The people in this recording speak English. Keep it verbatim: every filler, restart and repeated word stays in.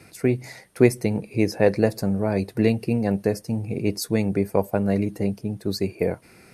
tree, twisting his head left and right, blinking and testing its wings before finally taking to the air.